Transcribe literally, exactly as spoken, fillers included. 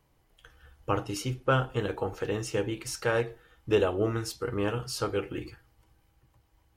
Participa en la conferencia Big Sky de la Women's Premier Soccer League.